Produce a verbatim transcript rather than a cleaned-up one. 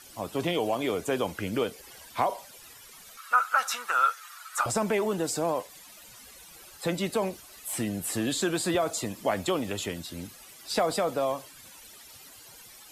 哦，昨天有网友有这种评论。好，那赖清德早上被问的时候，陈吉仲请辞是不是要请挽救你的选情？笑笑的哦。